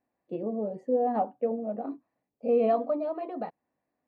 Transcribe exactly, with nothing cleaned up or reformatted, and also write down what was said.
kiểu hồi xưa học chung rồi đó. Thì ông có nhớ mấy đứa bạn